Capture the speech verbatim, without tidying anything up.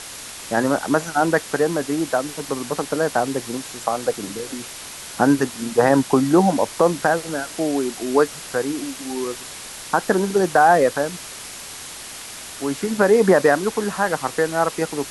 يعني م- مثلا عندك في ريال مدريد، عندك بدل البطل ثلاثة، عندك فينيسيوس، عندك امبابي، عندك بلينجهام، كلهم ابطال فعلا يعرفوا يبقوا واجهة فريق، وحتى بالنسبة للدعاية فاهم. ويشيل فريق بي- بيعملوا كل حاجة حرفيا، يعرف ياخد